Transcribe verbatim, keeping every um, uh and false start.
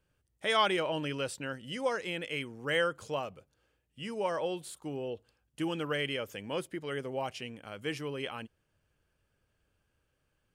Hey, audio-only listener, you are in a rare club. You are old school doing the radio thing. Most people are either watching uh, visually on